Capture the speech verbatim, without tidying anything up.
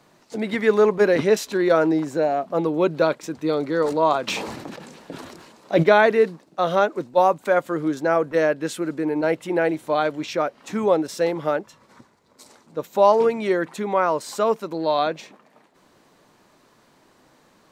Let me give you a little bit of history on these uh, on the wood ducks at the Ongaro Lodge. I guided a hunt with Bob Pfeffer, who's now dead. This would have been in nineteen ninety-five. We shot two on the same hunt. The following year, two miles south of the lodge,